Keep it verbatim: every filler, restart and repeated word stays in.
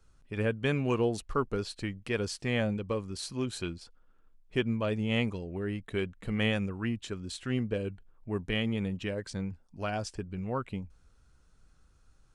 It had been Woodhull's purpose to get a stand above the sluices, hidden by the angle where he could command the reach of the stream bed where Banion and Jackson last had been working.